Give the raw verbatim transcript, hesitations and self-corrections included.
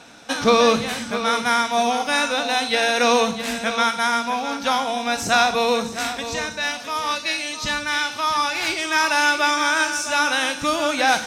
منم و قبل یرو منم و جام سبو چه بخواهی چه نخواهی نروم از سر کویه